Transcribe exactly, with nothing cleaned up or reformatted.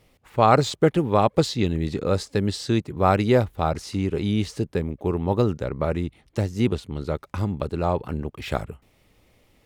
فارس پٮ۪ٹھٕ واپس یِنہٕ وِزِ ٲس تٔمِس سۭتۍ واریاہ فارسی رئیس تہٕ تٔمۍ کوٚر مغل دربٲرۍ تہذیبس منٛز اکھ اہم بدلاو اَننُک اِشارٕ۔